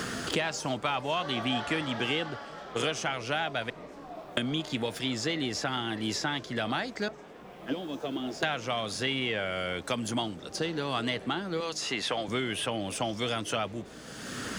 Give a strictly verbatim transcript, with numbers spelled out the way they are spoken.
Cass, on peut avoir des véhicules hybrides rechargeables avec un mi qui va friser les cent, les cent kilomètres, là. Là, on va commencer à jaser euh, comme du monde. Tu sais, là, honnêtement, là, si on veut, si on, si on veut rendre ça à bout.